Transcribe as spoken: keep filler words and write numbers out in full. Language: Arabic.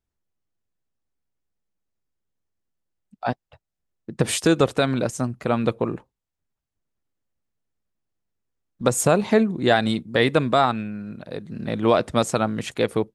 انت مش تقدر تعمل اصلا الكلام ده كله. بس هل حلو يعني، بعيدا بقى عن ان الوقت مثلا مش كافي